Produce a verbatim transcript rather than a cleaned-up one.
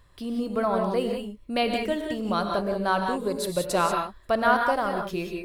ਯਕੀਨੀ ਬਣਾਉਣ ਲਈ ਮੈਡੀਕਲ ਟੀਮਾਂ ਤਾਮਿਲਨਾਡੂ ਵਿੱਚ ਬਚਾਅ ਪਨਾਹ ਘਰਾਂ ਵਿਖੇ